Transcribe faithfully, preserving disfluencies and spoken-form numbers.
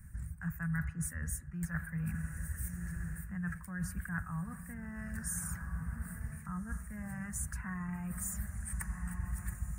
ephemera pieces. These are pretty. Then of course you've got all of this, all of this, tags,